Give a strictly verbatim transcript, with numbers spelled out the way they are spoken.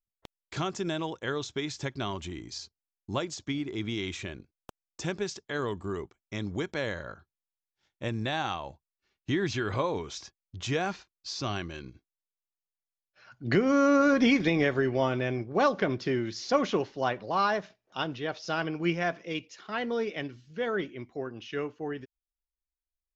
Continental Aerospace Technologies, Lightspeed Aviation, Tempest Aero Group, and Whip Air. And now, here's your host, Jeff Simon. Good evening, everyone, and welcome to Social Flight Live. I'm Jeff Simon. We have a timely and very important show for you